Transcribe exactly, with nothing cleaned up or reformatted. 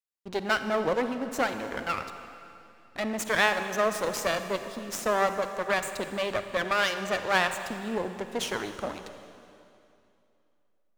He did not know whether he would sign it or not. And Mister Adams also said that he saw that the rest had made up their minds at last to yield the fishery point.